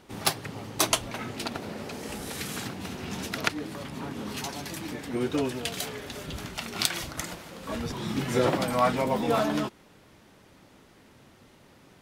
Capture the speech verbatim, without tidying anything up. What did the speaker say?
Goitoso. Não há